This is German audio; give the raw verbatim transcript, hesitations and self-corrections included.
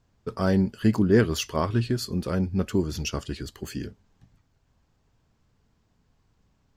ein reguläres sprachliches und ein naturwissenschaftliches Profil.